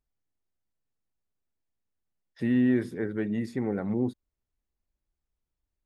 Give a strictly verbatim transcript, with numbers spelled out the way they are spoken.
Sí, es, es bellísimo la música.